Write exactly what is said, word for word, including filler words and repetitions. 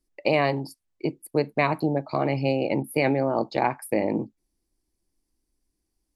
and it's with Matthew McConaughey and Samuel L. Jackson.